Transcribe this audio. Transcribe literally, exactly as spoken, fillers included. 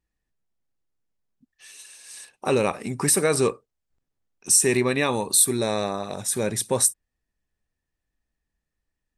Allora, in questo caso, se rimaniamo sulla, sulla risposta